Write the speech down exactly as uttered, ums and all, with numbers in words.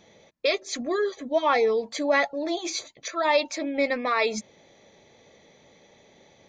It's worthwhile to at least try to minimize